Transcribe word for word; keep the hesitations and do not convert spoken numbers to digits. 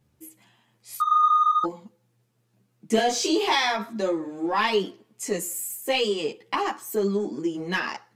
So, does she have the right to say it? Absolutely not.